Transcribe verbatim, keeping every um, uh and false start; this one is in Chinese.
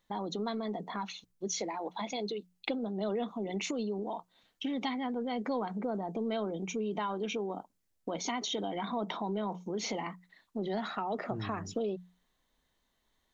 来我就慢慢的他扶起来，我发现就根本没有任何人注意我，就是大家都在各玩各的，都没有人注意到，就是我我下去了，然后头没有扶起来，我觉得好可怕、嗯、所以